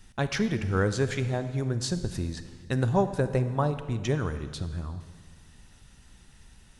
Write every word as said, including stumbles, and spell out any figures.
I treated her as if she had human sympathies, in the hope that they might be generated somehow.